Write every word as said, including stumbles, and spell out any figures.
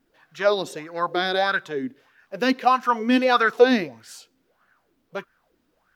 jealousy, or a bad attitude. And they come from many other things. But